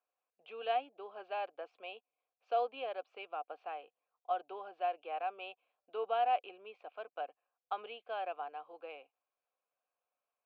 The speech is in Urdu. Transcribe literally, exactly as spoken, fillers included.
جولائی دو ہزار دس میں سعودی عرب سے واپس آئے اور دو ہزار گیارہ میں دوبارہ علمی سفر پر امریکہ روانہ ہو گئے۔